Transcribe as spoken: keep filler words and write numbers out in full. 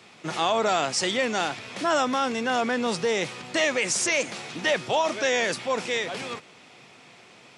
Ahora se llena nada más ni nada menos de T V C Deportes, porque